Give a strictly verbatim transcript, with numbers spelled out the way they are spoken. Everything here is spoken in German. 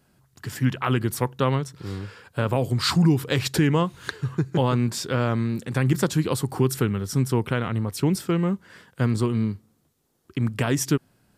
gefühlt alle gezockt damals. Mhm. Äh, war auch im Schulhof echt Thema. Und ähm, dann gibt es natürlich auch so Kurzfilme. Das sind so kleine Animationsfilme, ähm, so im, im Geiste